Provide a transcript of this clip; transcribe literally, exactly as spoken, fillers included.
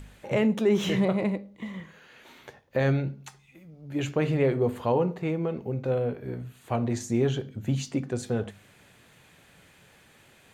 Endlich. ähm, wir sprechen ja über Frauenthemen und da äh, fand ich sehr wichtig, dass wir natürlich